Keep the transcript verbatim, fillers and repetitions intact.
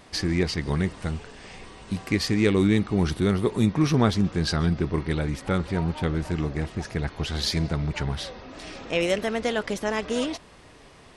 ese día se conectan y que ese día lo viven como si estuvieran, o incluso más intensamente, porque la distancia muchas veces lo que hace es que las cosas se sientan mucho más. Evidentemente los que están aquí